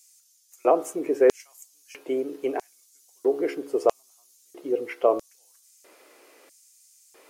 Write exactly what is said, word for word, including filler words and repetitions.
Pflanzengesellschaften stehen in einem ökologischen Zusammenhang mit ihrem Standort.